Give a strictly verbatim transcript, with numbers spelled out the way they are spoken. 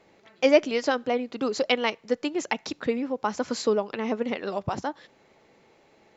Exactly, that's what I'm planning to do. So and like the thing is I keep craving for pasta for so long and I haven't had a lot of pasta.